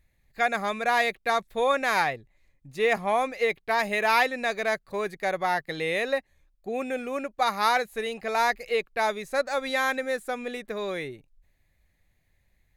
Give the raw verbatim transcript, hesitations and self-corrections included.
तखन हमरा एकटा फोन आयल जे हम एकटा हेरायल नगरक खोज करबाक लेल कुन लुन पहाड़ शृंखलाक एकटा विशद अभियानमे सम्मिलित होइ।